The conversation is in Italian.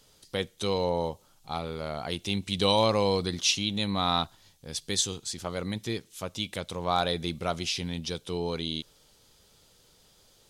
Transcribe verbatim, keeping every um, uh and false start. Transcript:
rispetto al, ai tempi d'oro del cinema, eh, spesso si fa veramente fatica a trovare dei bravi sceneggiatori.